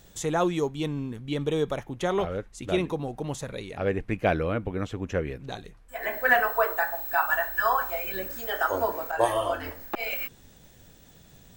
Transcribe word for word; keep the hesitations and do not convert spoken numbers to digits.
El audio bien, bien breve para escucharlo, ver, si dale. quieren cómo, cómo se reían. A ver, explícalo, ¿eh? Porque no se escucha bien. Dale. La escuela no cuenta con cámaras, ¿no? Y ahí en la esquina tampoco, tal vez pone. Eh,